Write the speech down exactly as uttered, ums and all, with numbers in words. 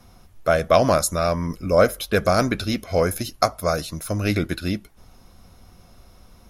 Bei Baumaßnahmen läuft der Bahnbetrieb häufig abweichend vom Regelbetrieb.